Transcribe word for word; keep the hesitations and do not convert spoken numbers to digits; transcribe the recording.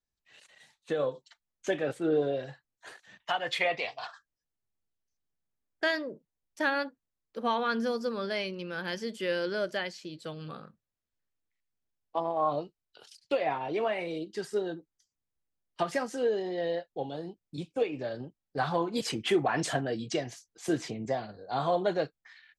就这个是它的缺点啊。但它滑完之后这么累，你们还是觉得乐在其中吗？哦、呃，对啊，因为就是好像是我们一队人，然后一起去完成了一件事情这样子，然后那个